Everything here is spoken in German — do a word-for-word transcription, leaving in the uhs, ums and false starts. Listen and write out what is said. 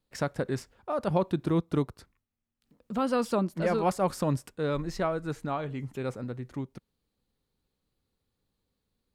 gesagt hat, ist, ah, der hat die Trut druckt. Was auch sonst. Also ja, was auch sonst. Ähm, ist ja das Naheliegendste, dass an der die Trut druckt.